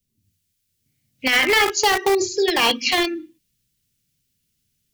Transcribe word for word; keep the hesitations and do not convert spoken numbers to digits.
拿那家公司来看